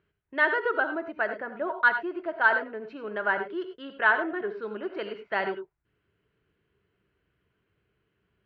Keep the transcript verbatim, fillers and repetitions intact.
నగదు బహుమతి పథకంలో అత్యధిక కాలం నుంచి ఉన్నవారికి ఈ ప్రారంభ రుసుములు చెల్లిస్తారు.